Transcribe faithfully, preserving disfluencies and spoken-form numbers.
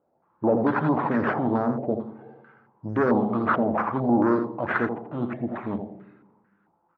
La définition suivante donne un sens rigoureux à cette inscription.